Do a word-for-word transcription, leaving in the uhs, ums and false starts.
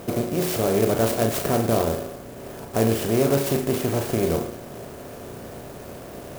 In Israel war das ein Skandal, eine schwere sittliche Verfehlung.